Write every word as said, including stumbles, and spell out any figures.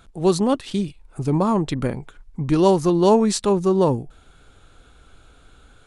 Was not he, the mountebank, below the lowest of the low?